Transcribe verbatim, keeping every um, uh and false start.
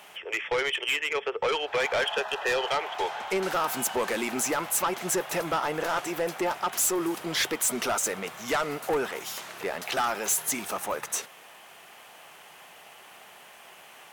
Und ich freue mich schon riesig auf das Eurobike Altstadtkriterium Ravensburg. In Ravensburg erleben Sie am zweiten September ein Radevent der absoluten Spitzenklasse mit Jan Ullrich, der ein klares Ziel verfolgt.